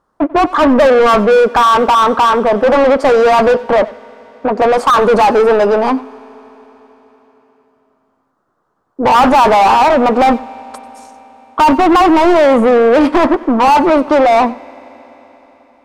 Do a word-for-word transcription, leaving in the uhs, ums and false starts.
तो थक गई हूँ अभी काम काम काम करके, तो मुझे चाहिए अब एक ट्रिप, मतलब मैं शांति चाहती हूँ जिंदगी में बहुत ज्यादा यार। मतलब कॉर्पोरेट लाइफ नहीं है इजी बहुत मुश्किल है।